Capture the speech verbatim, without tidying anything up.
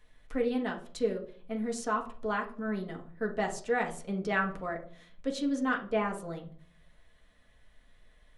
Pretty enough, too, in her soft black merino, her best dress in Downport, but she was not dazzling.